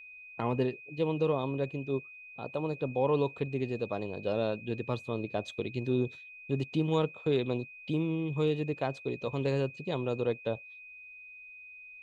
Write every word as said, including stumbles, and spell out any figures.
আমাদের যেমন ধরো আমরা কিন্তু আহ, তেমন একটা বড় লক্ষ্যের দিকে যেতে পারি না যারা যদি পার্সোনালি কাজ করি, কিন্তু যদি টিম ওয়ার্ক হয়ে মানে টিম হয়ে যদি কাজ করি তখন দেখা যাচ্ছে কি আমরা ধরো একটা